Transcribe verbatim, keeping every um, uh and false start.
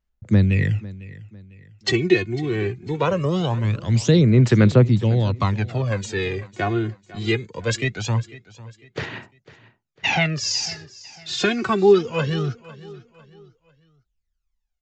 man øh, tænkte, at nu, øh, nu var der noget om, øh, om sagen, indtil man så gik over og bankede på hans øh, gamle hjem. Og hvad skete der så? Hans søn kom ud og hed